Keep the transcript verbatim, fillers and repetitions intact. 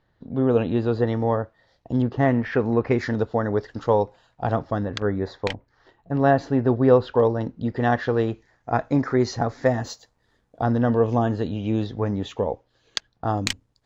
we really don't use those anymore. And you can show the location of the pointer with control. I don't find that very useful. And lastly, the wheel scrolling. You can actually uh, increase how fast on the number of lines that you use when you scroll. Um,